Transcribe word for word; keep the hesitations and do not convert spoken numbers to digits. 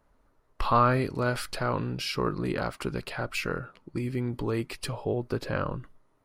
Pye left town shortly after the capture, leaving Blake to hold the town.